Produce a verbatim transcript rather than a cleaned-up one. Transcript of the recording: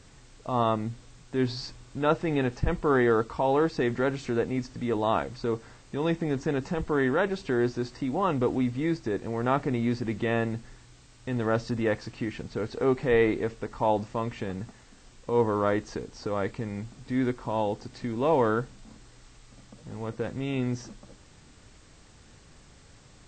um, there's nothing in a temporary or a caller saved register that needs to be alive. So the only thing that's in a temporary register is this T one, but we've used it, and we're not going to use it again in the rest of the execution. So it's okay if the called function overwrites it. So I can do the call to two lower, and what that means